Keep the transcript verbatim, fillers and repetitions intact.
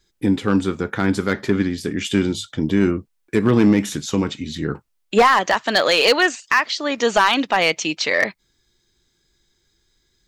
in terms of the kinds of activities that your students can do, it really makes it so much easier. Yeah, definitely. It was actually designed by a teacher.